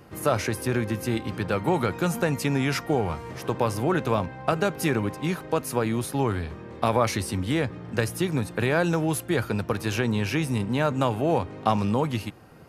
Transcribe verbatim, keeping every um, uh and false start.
со шестерых детей и педагога Константина Яшкова, что позволит вам адаптировать их под свои условия, а вашей семье достигнуть реального успеха на протяжении жизни не одного, а многих